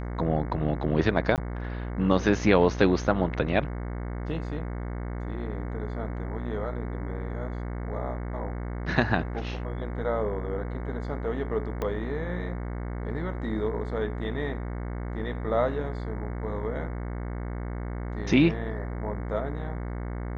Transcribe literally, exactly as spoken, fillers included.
como, como, como dicen acá. No sé si a vos te gusta montañar. Sí, sí, sí, interesante. Oye, vale, que me dejas, wow, un poco más enterado, de verdad que interesante. Oye, pero tu país es, es divertido, o sea, y tiene, tiene playas, según puedo ver, Sí, tiene montañas.